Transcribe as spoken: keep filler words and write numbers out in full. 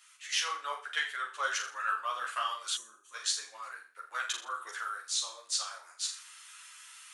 She showed no particular pleasure when her mother found the sort of place they wanted, but went to work with her in sullen silence.